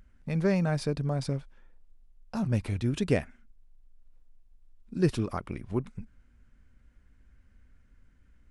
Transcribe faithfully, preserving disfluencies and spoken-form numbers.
In vain I said to myself, "I'll make her do it again." Little Ugly wouldn't.